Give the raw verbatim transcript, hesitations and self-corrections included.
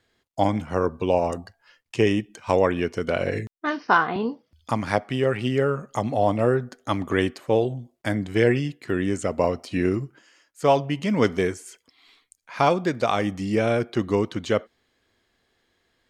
on her blog. Kate, how are you today? I'm fine. I'm happy you're here. I'm honored. I'm grateful and very curious about you. So I'll begin with this. How did the idea to go to Japan